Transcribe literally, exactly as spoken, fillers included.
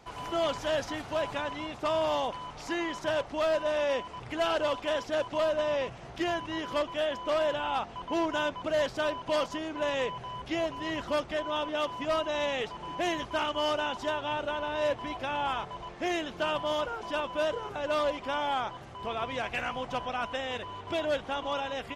No sé si fue Cañizo. ¡Sí se puede! ¡Claro que se puede! ¿Quién dijo que esto era una empresa imposible? ¿Quién dijo que no había opciones? El Zamora se agarra a la épica. El Zamora se aferra a la heroica. Todavía queda mucho por hacer, pero el Zamora elegir